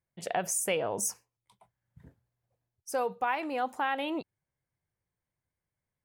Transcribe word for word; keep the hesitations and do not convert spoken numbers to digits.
of sales. So by meal planning,